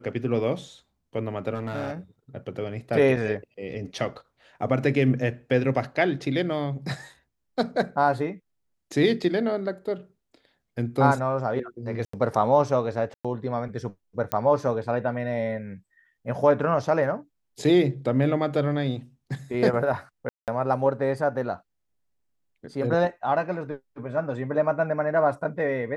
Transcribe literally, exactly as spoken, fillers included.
capítulo dos, cuando mataron a- Ah, al protagonista, sí, sí, quedé sí. eh, en shock. Aparte que es Pedro Pascal, chileno. Ah, sí. Sí, chileno el actor. Ah, Entonces, no lo sabía. Sé que eh, es súper famoso, que se ha hecho últimamente súper famoso, que sale también en, en Juego de Tronos, sale, ¿no? sí, también lo mataron ahí. Sí, es verdad. Pero además la muerte de esa tela. Siempre, Eh, le- ahora que lo estoy pensando, siempre le matan de manera bastante